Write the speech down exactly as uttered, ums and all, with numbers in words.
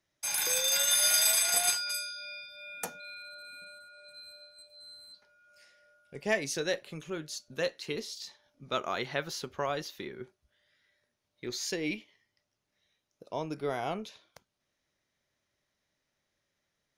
Okay, so that concludes that test, but I have a surprise for you. You'll see that on the ground